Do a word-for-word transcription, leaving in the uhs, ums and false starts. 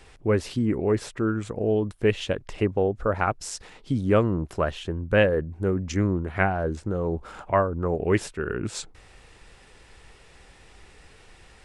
Was he oysters, old fish at table, perhaps? He young flesh in bed, no June has, no are no oysters.